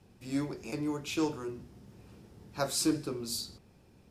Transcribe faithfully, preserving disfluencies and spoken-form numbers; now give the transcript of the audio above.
You and your children have symptoms